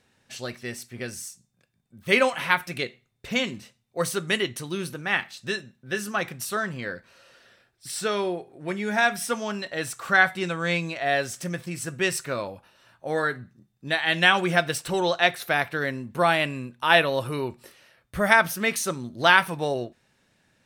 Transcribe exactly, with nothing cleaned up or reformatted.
like this because they don't have to get pinned or submitted to lose the match. This, this is my concern here. So when you have someone as crafty in the ring as Timothy Zbyszko, or and now we have this total X factor in Brian Idol, who perhaps makes some laughable